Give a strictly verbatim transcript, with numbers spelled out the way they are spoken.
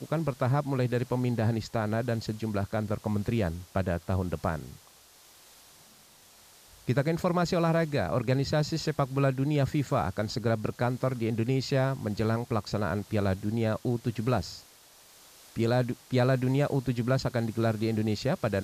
dilakukan bertahap mulai dari pemindahan istana dan sejumlah kantor kementerian pada tahun depan. Kita ke informasi olahraga. Organisasi sepak bola dunia FIFA akan segera berkantor di Indonesia menjelang pelaksanaan Piala Dunia U tujuh belas. Piala, Piala Dunia U tujuh belas akan digelar di Indonesia pada